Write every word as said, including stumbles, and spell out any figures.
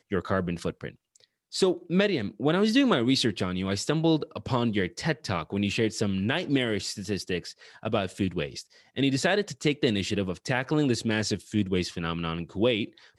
your carbon footprint. So Maryam, when I was doing my research on you, I stumbled upon your TED Talk when you shared some nightmarish statistics about food waste. And you decided to take the initiative of tackling this massive food waste phenomenon in Kuwait